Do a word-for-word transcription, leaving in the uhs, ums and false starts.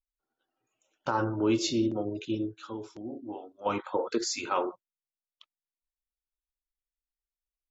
但每次夢見舅父和外婆的時候